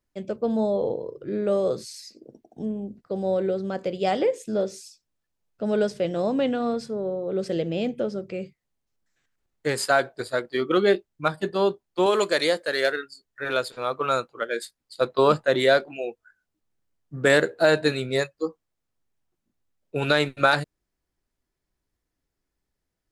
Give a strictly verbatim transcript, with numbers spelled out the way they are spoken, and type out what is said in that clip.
Siento como los, mm, como los materiales, los, como los fenómenos o los elementos o qué. Exacto, exacto. Yo creo que más que todo, todo lo que haría estaría re- relacionado con la naturaleza. O sea, todo estaría como ver a detenimiento una imagen